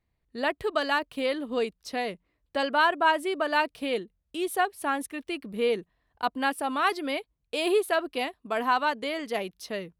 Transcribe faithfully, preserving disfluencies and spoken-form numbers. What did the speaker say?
लठ्ठ बला खेल होइत छै, तलवारबाजी बला खेल, ईसब सांस्कृतिक भेल, अपना समाजमे एहिसबकेँ बढ़ावा देल जाइत छै।